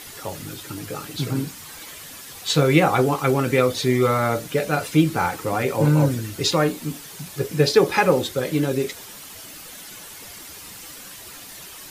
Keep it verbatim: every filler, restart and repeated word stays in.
Colton, those kind of guys, mm-hmm. right? So yeah, I want I want to be able to uh, get that feedback, right? Of, mm. of, it's like they're still pedals, but you know the